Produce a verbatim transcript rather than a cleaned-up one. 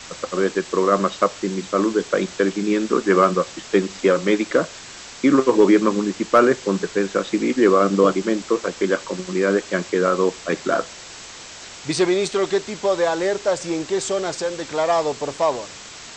a través del programa SAPTI Mi Salud está interviniendo, llevando asistencia médica, y los gobiernos municipales con defensa civil llevando alimentos a aquellas comunidades que han quedado aisladas. Viceministro, ¿qué tipo de alertas y en qué zonas se han declarado, por favor?